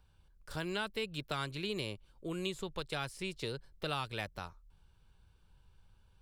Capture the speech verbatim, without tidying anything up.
खन्ना ते गीतांजलि ने उन्नी सौ पचासी च तलाक लैता।